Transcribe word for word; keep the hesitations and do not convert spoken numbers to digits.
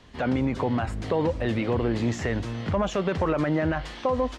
También y comas todo el vigor del ginseng. Toma shot B por la mañana todos